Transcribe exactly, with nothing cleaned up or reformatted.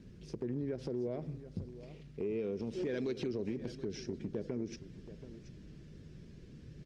qui s'appelle Universal War. Et euh, j'en suis à la moitié aujourd'hui parce que je suis occupé à plein d'autres choses.